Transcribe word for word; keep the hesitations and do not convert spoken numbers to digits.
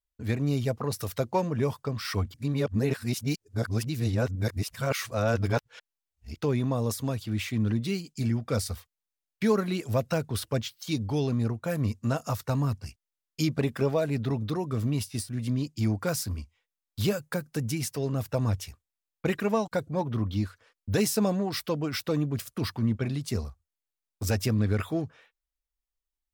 Вернее, я просто в таком легком шоке. И то и мало смахивающие на людей или укасов перли в атаку с почти голыми руками на автоматы и прикрывали друг друга вместе с людьми и укасами. Я как-то действовал на автомате. Прикрывал как мог других, да и самому, чтобы что-нибудь в тушку не прилетело. Затем наверху